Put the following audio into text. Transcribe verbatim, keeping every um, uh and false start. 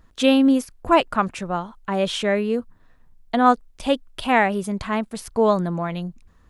Jamie's quite comfortable, I assure you, and I'll take care he's in time for school in the morning.